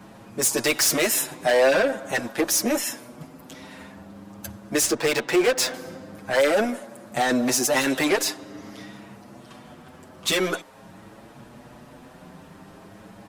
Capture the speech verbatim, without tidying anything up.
Mister Dick Smith, A O and Pip Smith, Mister Peter Piggott, A M and Missus Anne Piggott, Jim